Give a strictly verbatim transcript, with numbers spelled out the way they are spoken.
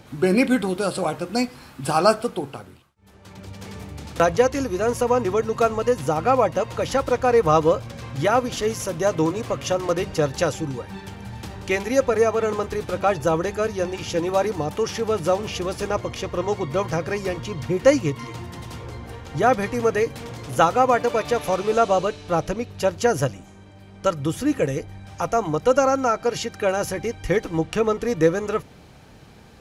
Benefit होतं असं वाटत नाही, झालाच तर तोटा होईल. राज्यातील विधानसभा निवडणुकांमध्ये जागा वाटप कशा प्रकारे व्हावं याविषयी सध्या दोन्ही पक्षांमध्ये चर्चा सुरू आहे. केंद्रीय पर्यावरण मंत्री प्रकाश जावडेकर यांनी शनिवारी मातोश्रीवर जाऊन शिवसेना पक्षप्रमुख उद्धव ठाकरे यांची भेटही घेतली. या भेटीमध्ये जागा वाटपाच्या फॉर्म्युलाबाबत प्राथमिक चर्चा झाली. तर दुसरीकडे आता मतदारांना आकर्षित करण्यासाठी थेट मुख्यमंत्री देवेंद्र